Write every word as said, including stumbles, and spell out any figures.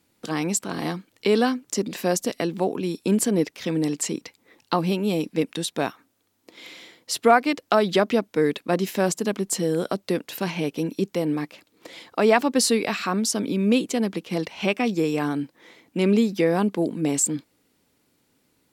drengestreger eller til den første alvorlige internetkriminalitet, afhængig af hvem du spørger. Sprocket og JobJobBird var de første, der blev taget og dømt for hacking i Danmark. Og jeg får besøg af ham, som i medierne blev kaldt hackerjægeren, nemlig Jørgen Bo Madsen.